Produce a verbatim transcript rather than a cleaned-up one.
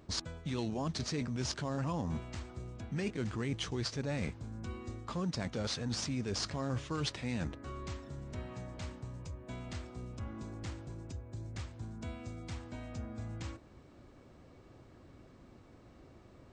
You'll want to take this car home. Make a great choice today. Contact us and see this car firsthand.